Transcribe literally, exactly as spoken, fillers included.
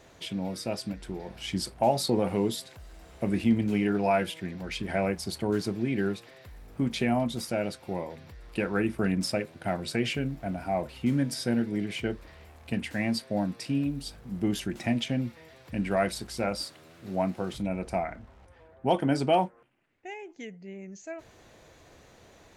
assessment tool. She's also the host of the Human Leader live stream, where she highlights the stories of leaders who challenge the status quo. Get ready for an insightful conversation on how human-centered leadership can transform teams, boost retention, and drive success one person at a time. Welcome, Isabel. Thank you, Dean. So